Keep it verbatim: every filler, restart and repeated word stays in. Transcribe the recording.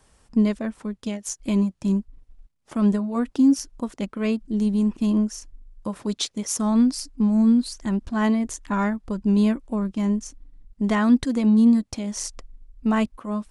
never forgets anything, from the workings of the great living things, of which the suns, moons, and planets are but mere organs, down to the minutest microbe